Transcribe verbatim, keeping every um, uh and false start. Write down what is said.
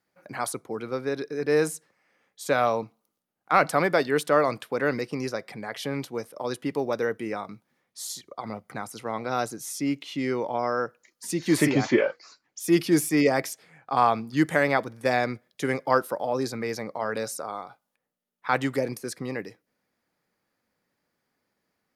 and how supportive of it it is. So I don't know, tell me about your start on Twitter and making these like connections with all these people, whether it be um C- I'm gonna pronounce this wrong, guys. It's C Q R C Q C X C Q C X. Um, you pairing out with them, doing art for all these amazing artists. Uh, how do you get into this community?